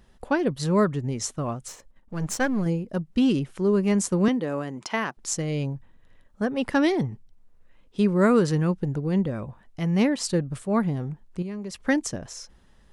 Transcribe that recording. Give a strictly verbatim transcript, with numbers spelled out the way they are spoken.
quite absorbed in these thoughts, when suddenly a bee flew against the window and tapped, saying, "Let me come in." He rose and opened the window, and there stood before him the youngest princess.